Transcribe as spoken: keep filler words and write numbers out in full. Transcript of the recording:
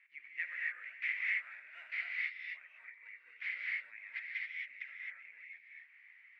You've never heard